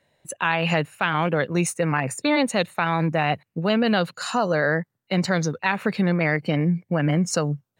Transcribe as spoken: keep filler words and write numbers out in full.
I had found, or at least in my experience, had found that women of color, in terms of African American women, so